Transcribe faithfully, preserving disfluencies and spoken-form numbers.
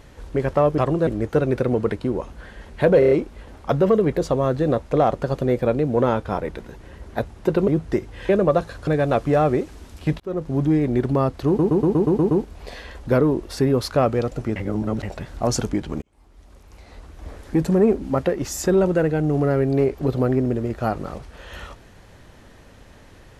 මේ කතාව අපි කරුණු දැන් නිතර නිතරම ඔබට කිව්වා. හැබැයි අදවන විට සමාජයේ නත්තල අර්ථකථනය කරන්නේ මොන ආකාරයටද? ඇත්තටම යුත්තේ. කියන මතක් කරගන්න අපි ආවේ කිතුවන පුබුදුවේ නිර්මාතෘ ගරු ශ්‍රී ඔස්කා අබේරත්න පියතුමනි නමට අවසර පියතුමනි. පියතුමනි මට ඉස්සෙල්ලම දැනගන්න උවමනා වෙන්නේ ඔබතුමන්ගෙන් මෙන්න මේ කාරණාව.